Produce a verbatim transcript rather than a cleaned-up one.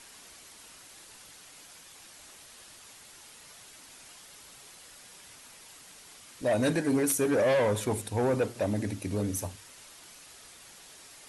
لا، نادي الرجال السري اه شفت، هو ده بتاع ماجد الكدواني صح.